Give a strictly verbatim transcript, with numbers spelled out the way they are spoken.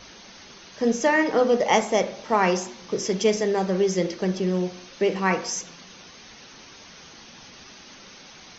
Concern over the asset price could suggest another reason to continue rate hikes.